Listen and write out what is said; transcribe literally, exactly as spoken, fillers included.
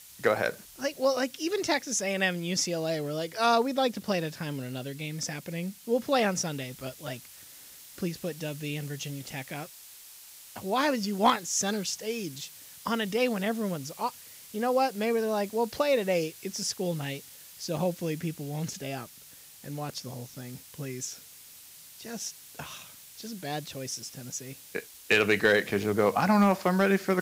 Go ahead. Like, well, like even Texas A and M and U C L A were like, oh, we'd like to play at a time when another game is happening. We'll play on Sunday, but like, please put W and Virginia Tech up. Why would you want center stage on a day when everyone's off? You know what? Maybe they're like, well, play it at eight. It's a school night, so hopefully people won't stay up and watch the whole thing. Please, just, oh, just bad choices, Tennessee. It, it'll be great because you'll go, I don't know if I'm ready for the